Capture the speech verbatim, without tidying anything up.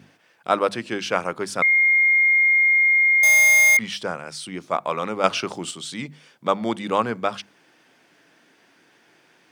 البته که شهرک‌های صنعتی بیشتر از سوی فعالان بخش خصوصی و مدیران بخش